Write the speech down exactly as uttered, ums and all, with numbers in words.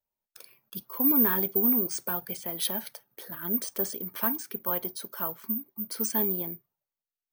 Die Kommunale Wohnungsbaugesellschaft plant, das Empfangsgebäude zu kaufen und zu sanieren.